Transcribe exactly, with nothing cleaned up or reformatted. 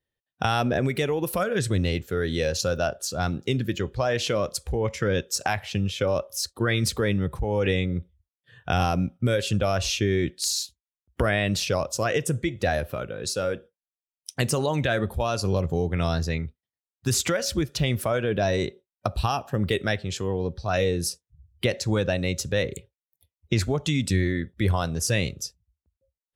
Um, and we get all the photos we need for a year. So that's um, individual player shots, portraits, action shots, green screen recording, um, merchandise shoots, brand shots. Like, it's a big day of photos. So it's a long day, requires a lot of organizing. The stress with Team Photo Day, apart from get making sure all the players get to where they need to be, is what do you do behind the scenes?